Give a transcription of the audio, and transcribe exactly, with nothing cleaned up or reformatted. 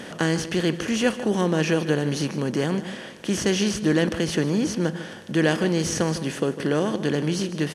a inspiré plusieurs courants majeurs de la musique moderne, qu'il s'agisse de l'impressionnisme, de la Renaissance du folklore, de la musique de